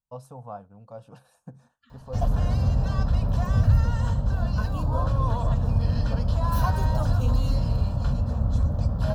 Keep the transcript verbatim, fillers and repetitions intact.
Qual o seu vibe? Um cachorro. Se fosse assim.